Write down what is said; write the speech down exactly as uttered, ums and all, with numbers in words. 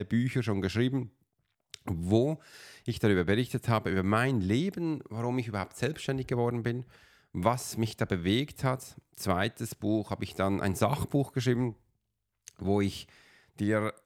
Bücher schon geschrieben, wo ich darüber berichtet habe, über mein Leben, warum ich überhaupt selbstständig geworden bin, was mich da bewegt hat. Zweites Buch habe ich dann ein Sachbuch geschrieben, wo ich dir